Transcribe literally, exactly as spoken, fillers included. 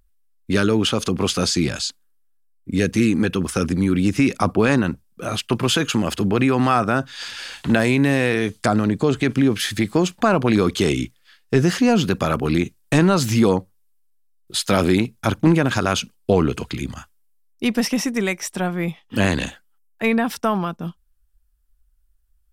για λόγους αυτοπροστασίας. Γιατί με το που θα δημιουργηθεί από έναν, ας το προσέξουμε αυτό, μπορεί η ομάδα να είναι κανονικός και πλειοψηφικός πάρα πολύ ok. Ε, δεν χρειάζονται πάρα πολύ. Ένας-δυο στραβοί αρκούν για να χαλάσουν όλο το κλίμα. Είπες και εσύ τη λέξη στραβή. Ναι, ναι. Είναι αυτόματο.